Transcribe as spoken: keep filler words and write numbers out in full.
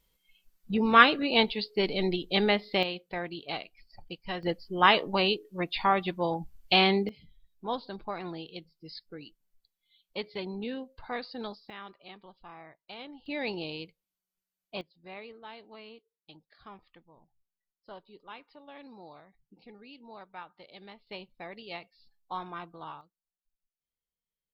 You might be interested in the M S A thirty X because it's lightweight, rechargeable, and most importantly, it's discreet. It's a new personal sound amplifier and hearing aid. It's very lightweight and comfortable. So if you'd like to learn more, you can read more about the M S A thirty X on my blog.